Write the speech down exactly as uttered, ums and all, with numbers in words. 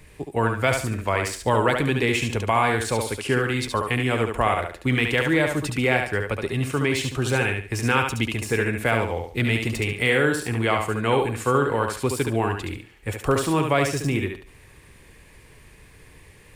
or investment advice, or a recommendation to buy or sell securities or any other product. We make every effort to be accurate, but the information presented is not to be considered infallible. It may contain errors, and we offer no inferred or explicit warranty. If personal advice is needed,